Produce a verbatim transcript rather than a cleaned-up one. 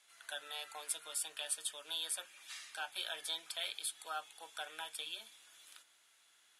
करने हैं, कौन से क्वेश्चन कैसे छोड़ने, ये सब काफ़ी अर्जेंट है, इसको आपको करना चाहिए।